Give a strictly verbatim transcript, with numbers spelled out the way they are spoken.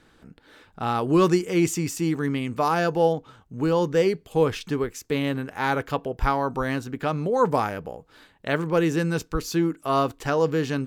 Uh, will the A C C remain viable? Will they push to expand and add a couple power brands to become more viable? Everybody's in this pursuit of television